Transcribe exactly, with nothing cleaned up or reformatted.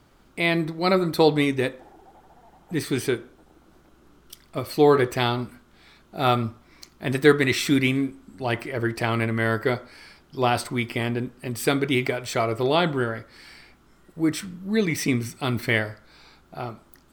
And one of them told me that this was a, a Florida town, um, and that there had been a shooting, like every town in America, last weekend, and, and somebody had gotten shot at the library, which really seems unfair. Um,